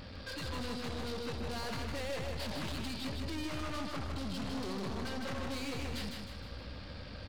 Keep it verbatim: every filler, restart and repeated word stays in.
Grazie, mi dici io non posso giuro, non